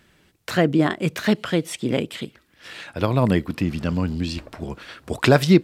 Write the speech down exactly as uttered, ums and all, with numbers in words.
très bien et très près de ce qu'il a écrit. Alors là, on a écouté évidemment une musique pour, pour clavier.